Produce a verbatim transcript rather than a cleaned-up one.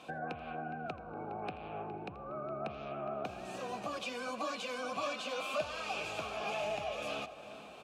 So would you, would you, would you fight for it?